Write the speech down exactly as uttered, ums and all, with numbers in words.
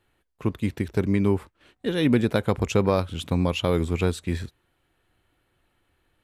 krótkich tych terminów. Jeżeli będzie taka potrzeba, zresztą marszałek Złorzewski